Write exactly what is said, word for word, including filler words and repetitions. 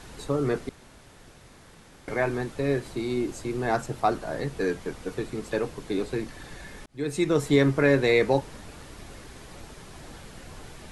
Eso me pi- realmente sí, sí me hace falta, ¿eh? Te, te- te soy sincero, porque yo soy, yo he sido siempre de box